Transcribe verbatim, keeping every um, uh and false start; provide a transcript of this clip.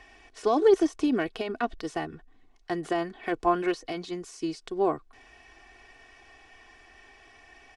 Slowly the steamer came up to them, and then her ponderous engines ceased to work.